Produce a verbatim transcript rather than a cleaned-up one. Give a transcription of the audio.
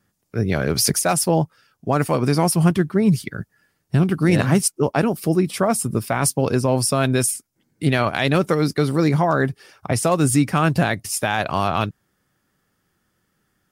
you know, it was successful, wonderful. But there's also Hunter Green here. And Hunter Green, yeah. I still I don't fully trust that the fastball is all of a sudden this, you know, I know it throws goes really hard. I saw the Z contact stat on, on